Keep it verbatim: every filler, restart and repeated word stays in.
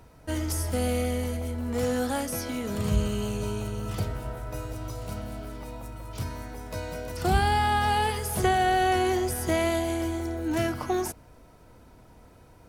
Je sais me rassurer. Toi seul sais me consoler.